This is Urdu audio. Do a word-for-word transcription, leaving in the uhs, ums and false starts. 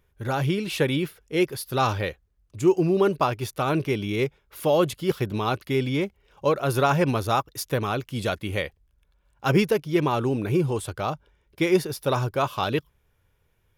راحیل شریف ایک اصطلاح ہے جو عموماً پاکستان کے لیے فوج کی خدمات کے لیے اور ازراہ مذاق استعمال کی جاتی ہے ابھی تک یہ معلوم نہیں ہو سکا کہ اس اصطلاح کا خالق